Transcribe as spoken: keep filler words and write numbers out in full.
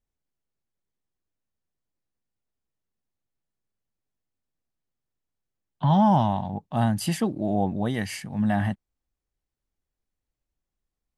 哦，嗯，其实我我也是，我们俩还